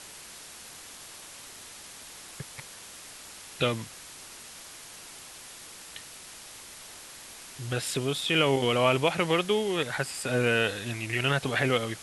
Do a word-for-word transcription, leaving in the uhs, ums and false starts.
طب بس بصي، لو لو على البحر برضو حاسس آه، يعني اليونان هتبقى حلوة قوي.